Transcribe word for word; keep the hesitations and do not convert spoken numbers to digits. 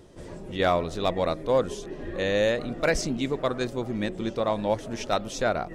de aulas e laboratórios é imprescindível para o desenvolvimento do litoral norte do estado do Ceará.